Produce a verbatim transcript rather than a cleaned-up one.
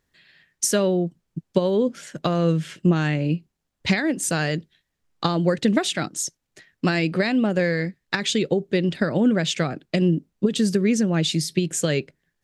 So both of my parents' side um, worked in restaurants. My grandmother actually opened her own restaurant, and which is the reason why she speaks like